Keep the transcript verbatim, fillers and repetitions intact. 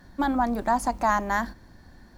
มันวันหยุดราชการนะ